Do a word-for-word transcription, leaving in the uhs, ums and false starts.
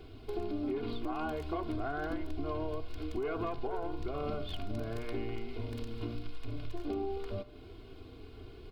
It's like a banknote with a bogus name.